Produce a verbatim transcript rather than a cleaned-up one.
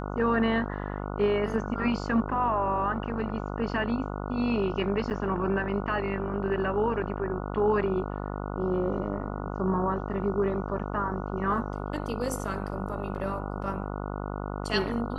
e sostituisce un po' anche quegli specialisti che invece sono fondamentali nel mondo del lavoro, tipo i dottori e, insomma, o altre figure importanti, no? Infatti questo anche un po' mi preoccupa. Cioè, sì. un